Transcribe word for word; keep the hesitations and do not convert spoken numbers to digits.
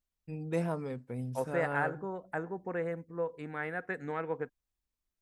Déjame O sea, pensar. algo, algo, por ejemplo, imagínate, no algo que